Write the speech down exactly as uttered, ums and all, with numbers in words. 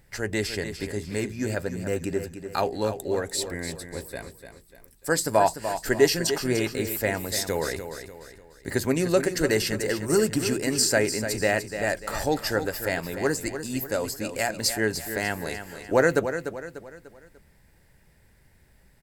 tradition because maybe you have a negative outlook or experience with them. First of all, traditions create a family story. Because when you look at traditions, it really gives you insight into that, that culture of the family. What is the ethos, the atmosphere of the family? What are the...